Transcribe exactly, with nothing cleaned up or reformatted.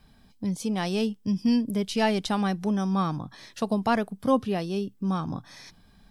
în sinea ei, uh-huh, deci ea e cea mai bună mamă și o compară cu propria ei mamă.